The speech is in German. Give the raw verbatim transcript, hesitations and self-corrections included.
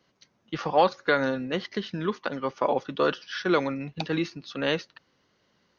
Die vorausgegangenen nächtlichen Luftangriffe auf die deutschen Stellungen hinterließen zunächst